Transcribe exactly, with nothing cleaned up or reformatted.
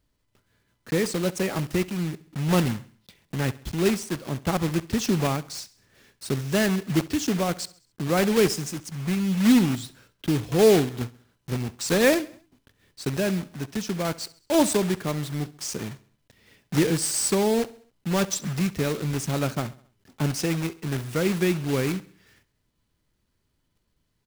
Okay, so let's say I'm taking money and I placed it on top of the tissue box. So then the tissue box right away, since it's being used to hold the mukseh, so then the tissue box also becomes mukseh. There is so much detail in this halakha. I'm saying it in a very vague way.